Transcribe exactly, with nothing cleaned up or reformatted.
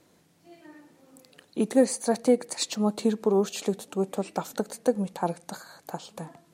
Эдгээр стратеги зарчмууд тэр бүр өөрчлөгддөггүй тул давтагддаг мэт харагдах талтай.